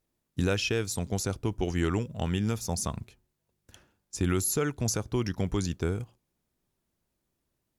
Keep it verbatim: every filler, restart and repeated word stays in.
Il achève son concerto pour violon en mille neuf cent cinq. C'est le seul concerto du compositeur